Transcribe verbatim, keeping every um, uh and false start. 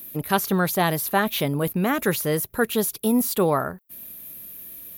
and customer satisfaction with mattresses purchased in-store.